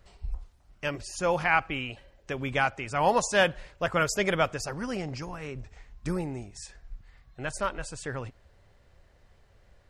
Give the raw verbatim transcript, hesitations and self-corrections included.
am so happy that we got these. I almost said, like when I was thinking about this, I really enjoyed doing these. And that's not necessarily